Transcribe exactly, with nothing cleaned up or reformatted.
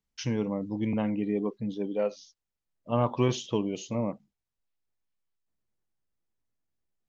düşünüyorum. Hani bugünden geriye bakınca biraz anakronist oluyorsun ama